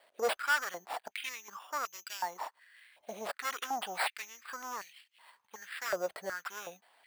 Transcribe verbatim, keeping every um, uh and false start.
It was Providence appearing in horrible guise, and his good angel springing from the earth in the form of Thénardier.